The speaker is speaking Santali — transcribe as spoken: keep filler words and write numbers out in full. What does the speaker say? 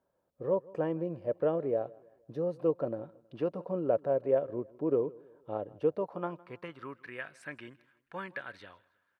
ᱨᱚᱠ ᱠᱞᱟᱭᱢᱵᱤᱝ ᱦᱮᱯᱨᱟᱣ ᱨᱮᱭᱟᱜ ᱡᱚᱥ ᱫᱚ ᱠᱟᱱᱟ ᱡᱚᱛᱚ ᱠᱷᱚᱱ ᱞᱟᱛᱟᱨ ᱨᱮᱭᱟᱜ ᱨᱩᱴ ᱯᱩᱨᱟᱹᱣ ᱟᱨ ᱡᱚᱛᱚ ᱠᱷᱚᱱᱟᱜ ᱠᱮᱴᱮᱡ ᱨᱩᱴ ᱨᱮᱭᱟᱜ ᱥᱟᱺᱜᱤᱧ ᱯᱚᱭᱮᱱᱴ ᱟᱨᱡᱟᱣ ᱾